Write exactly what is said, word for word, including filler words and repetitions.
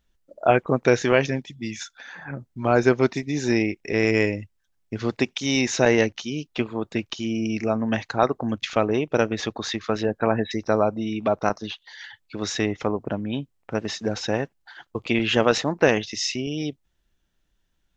Acontece bastante disso. Mas eu vou te dizer, é, eu vou ter que sair aqui, que eu vou ter que ir lá no mercado, como eu te falei, para ver se eu consigo fazer aquela receita lá de batatas que você falou para mim, para ver se dá certo, porque já vai ser um teste. Se